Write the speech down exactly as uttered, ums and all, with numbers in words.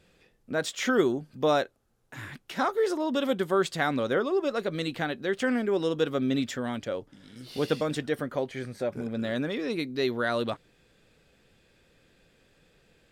That's true, but Calgary's a little bit of a diverse town, though. They're a little bit like a mini kind of... They're turning into a little bit of a mini Toronto with a bunch of different cultures and stuff moving there. And then maybe they they rally behind...